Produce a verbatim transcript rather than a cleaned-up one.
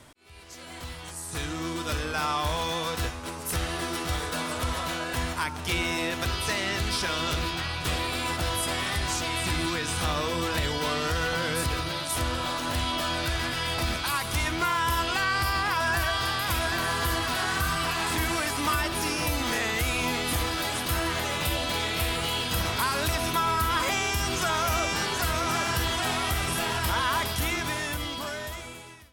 To the Lord, to the Lord, I give attention, give attention to His holy word. I give my life to His mighty name. I lift my hands up, I give Him praise.